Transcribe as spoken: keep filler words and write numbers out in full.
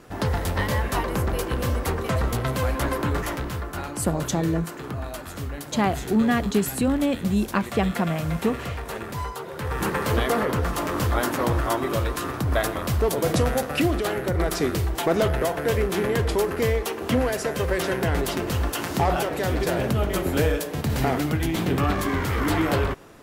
Social. C'è una gestione di affiancamento. तो बच्चों को क्यों ज्वाइन करना चाहिए? मतलब डॉक्टर इंजीनियर छोड़ के क्यों ऐसे प्रोफेशन में आने चाहिए? आपका क्या विचार है?